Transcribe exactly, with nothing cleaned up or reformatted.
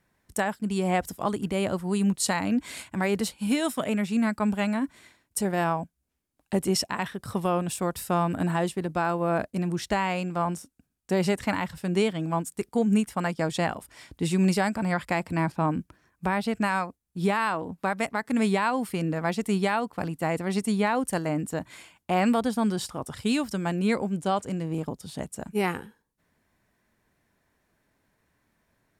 overtuigingen die je hebt of alle ideeën over hoe je moet zijn. En waar je dus heel veel energie naar kan brengen. Terwijl het is eigenlijk gewoon een soort van een huis willen bouwen in een woestijn. Want er zit geen eigen fundering. Want dit komt niet vanuit jouzelf. Dus Human Design kan heel erg kijken naar van waar zit nou jou? Waar, waar kunnen we jou vinden? Waar zitten jouw kwaliteiten? Waar zitten jouw talenten? En wat is dan de strategie of de manier om dat in de wereld te zetten? Ja.